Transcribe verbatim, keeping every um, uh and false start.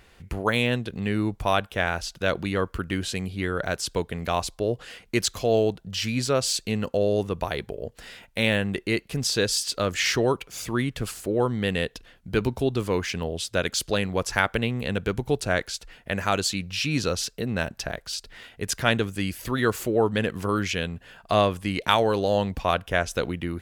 brand new podcast that we are producing here at Spoken Gospel. It's called Jesus in All the Bible, and it consists of short three to four minute biblical devotionals that explain what's happening in a biblical text and how to see Jesus in that text. It's kind of the three or four minute version of the hour long podcast that we do